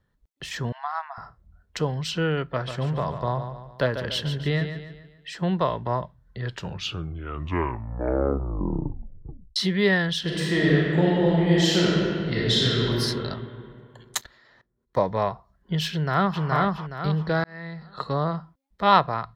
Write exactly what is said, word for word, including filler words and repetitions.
熊妈妈总是把熊宝宝带在身边，熊宝宝也总是黏着猫。即便是去公共浴室也是如此。宝宝，你是男孩，应该和爸爸